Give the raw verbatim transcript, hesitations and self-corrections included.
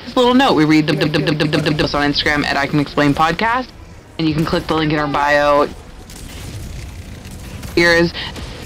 Just a little note, we read the on Instagram at I Can Explain Podcast, and you can click the link in our bio. Here's